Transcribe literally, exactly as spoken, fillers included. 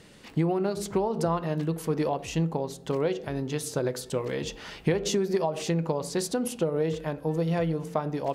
You want to scroll down and look for the option called storage, and then just select storage. Here choose the option called system storage, and over here you'll find the option